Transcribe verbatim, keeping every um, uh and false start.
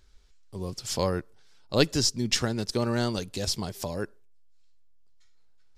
I love to fart. I like this new trend that's going around, like guess my fart.